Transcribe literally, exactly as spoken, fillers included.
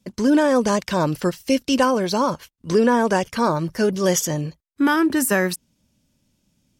at Blue Nile dot com for fifty dollars off. Blue Nile dot com, code LISTEN. Mom deserves